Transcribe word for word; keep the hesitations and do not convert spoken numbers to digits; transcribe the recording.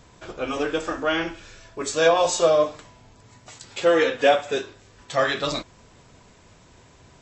another different brand, which they also carry a depth that Target doesn't.